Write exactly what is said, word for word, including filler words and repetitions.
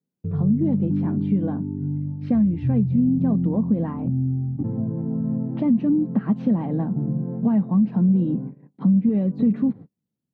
彭越给抢去了，项羽率军要夺回来。战争打起来了，外黄城里，彭越最初